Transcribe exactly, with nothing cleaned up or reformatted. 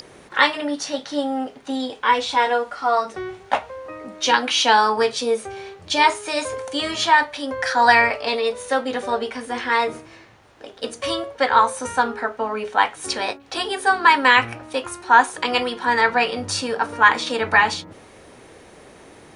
I'm going to be taking the eyeshadow called Junk Show, which is just this fuchsia pink color, and it's so beautiful because it has, like, it's pink but also some purple reflex to it. Taking some of my MAC Fix Plus, I'm going to be putting that right into a flat shader brush.